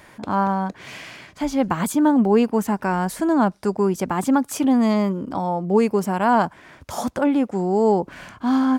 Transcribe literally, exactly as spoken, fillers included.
아, 사실 마지막 모의고사가 수능 앞두고 이제 마지막 치르는 어, 모의고사라 더 떨리고 아